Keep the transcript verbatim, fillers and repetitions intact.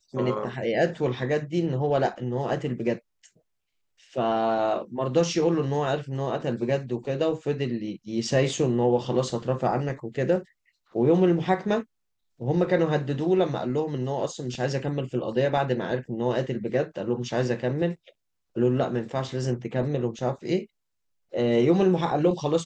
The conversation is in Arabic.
من اه. التحقيقات والحاجات دي ان هو لا، ان هو قتل بجد. فمرضاش يقول له ان هو عارف ان هو قتل بجد وكده، وفضل ي- يسايسه ان هو خلاص هترافع عنك وكده. ويوم المحاكمة وهم كانوا هددوه لما قال لهم ان هو اصلا مش عايز يكمل في القضية بعد ما عرف ان هو قاتل بجد، قال لهم مش عايز اكمل. قالوا له لا ما ينفعش لازم تكمل ومش عارف ايه. آه، يوم المحاكمة قال لهم خلاص